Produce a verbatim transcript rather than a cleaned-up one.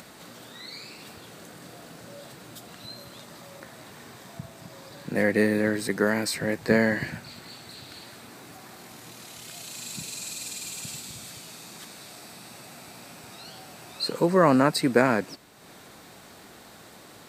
There it is, there's the grass right there. So overall, not too bad.